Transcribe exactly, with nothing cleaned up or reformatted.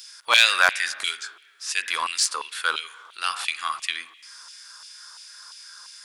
"Well, that is good," said the honest old fellow, laughing heartily.